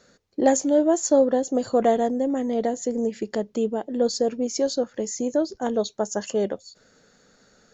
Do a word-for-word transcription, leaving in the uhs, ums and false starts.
Las nuevas obras mejorarán de manera significativa los servicios ofrecidos a los pasajeros.